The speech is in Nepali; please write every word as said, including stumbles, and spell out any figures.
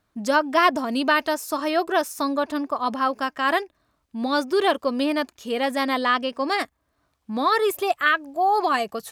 जग्गाधनीबाट सहयोग र सङ्गठनको अभावका कारण मजदुरहरूको मेहनत खेर जान लागेकोमा म रिसले आगो भएको छु।